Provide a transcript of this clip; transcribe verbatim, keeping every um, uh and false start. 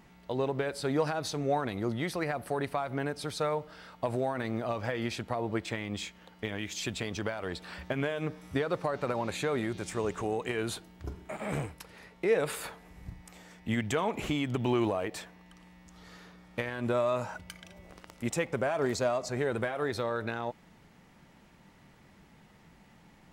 a little bit, so you'll have some warning. You'll usually have forty-five minutes or so of warning of, hey, you should probably change, you know, you should change your batteries. And then the other part that I want to show you that's really cool is if you don't heed the blue light and uh, you take the batteries out, so here the batteries are now